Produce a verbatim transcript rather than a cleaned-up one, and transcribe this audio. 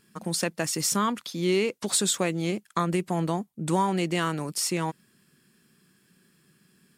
un concept assez simple qui est, pour se soigner, un dépendant doit en aider un autre. C'est en